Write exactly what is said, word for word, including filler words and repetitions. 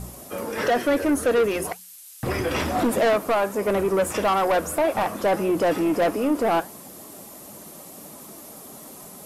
Definitely consider these. These Aeroflogs are going to be listed on our website at w w w dot